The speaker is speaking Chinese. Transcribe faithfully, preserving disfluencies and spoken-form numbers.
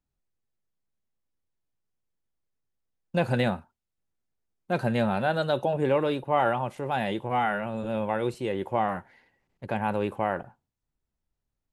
那肯定啊，那肯定啊，那那那光屁溜儿都一块儿，然后吃饭也一块儿，然后呃玩儿游戏也一块儿，那干啥都一块儿的。